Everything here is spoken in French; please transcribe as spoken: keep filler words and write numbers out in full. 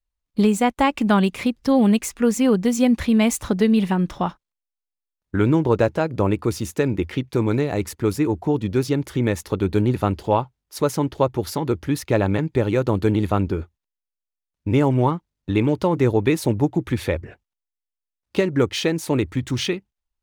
Les attaques dans les cryptos ont explosé au deuxième trimestre deux mille vingt-trois. Le nombre d'attaques dans l'écosystème des crypto-monnaies a explosé au cours du deuxième trimestre de deux mille vingt-trois, soixante-trois pour cent de plus qu'à la même période en deux mille vingt-deux. Néanmoins, les montants dérobés sont beaucoup plus faibles. Quelles blockchains sont les plus touchées ?